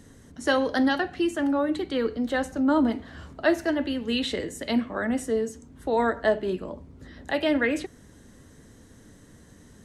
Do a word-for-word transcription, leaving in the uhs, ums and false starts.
So another piece I'm going to do in just a moment is going to be leashes and harnesses for a beagle. Again, raise your